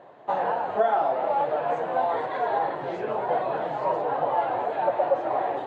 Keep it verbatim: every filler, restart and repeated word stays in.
Proud.